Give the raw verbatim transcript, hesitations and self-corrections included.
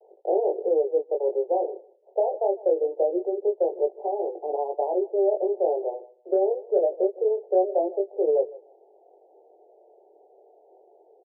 Oral Care Adjustable Design. Start by saving thirty-three percent with time on our body care and Zanda. Then get a fifteen skin bunch of tools.